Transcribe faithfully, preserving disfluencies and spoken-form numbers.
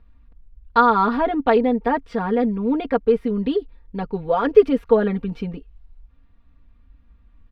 ఆ ఆహారం పైనంతా చాలా నూనె కప్పేసి ఉండి నాకు వాంతి చేసుకోవాలనిపించింది.